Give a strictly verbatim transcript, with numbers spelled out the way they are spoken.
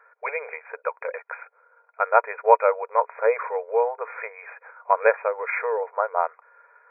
Willingly, said Doctor X, and that is what I would not say for a world of fees, unless I were sure of my man.